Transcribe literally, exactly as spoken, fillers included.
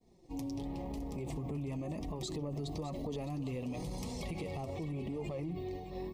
ये फ़ोटो लिया मैंने और उसके बाद दोस्तों आपको जाना लेयर में, ठीक है। आपको वीडियो फाइल